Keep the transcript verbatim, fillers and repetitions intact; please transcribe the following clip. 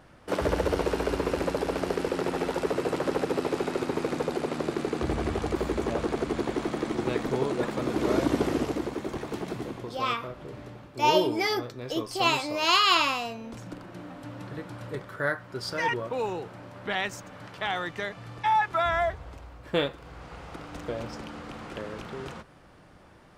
Cool, that fun to drive. Yeah. They look, nice it can't land. It, it cracked the sidewalk. Cool. Best character ever. Best character.